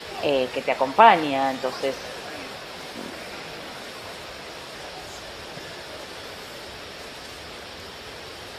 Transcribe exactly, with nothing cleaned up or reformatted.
eh, que te acompaña. Entonces,